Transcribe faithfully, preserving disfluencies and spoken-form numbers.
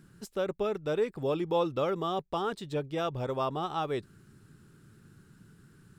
સ્તર પર દરેક વોલીબોલ દળમાં પાંચ જગ્યા ભરવામાં આવે